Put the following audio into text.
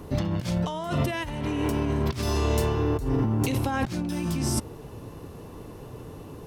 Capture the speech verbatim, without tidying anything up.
Oh, Daddy, if I could make you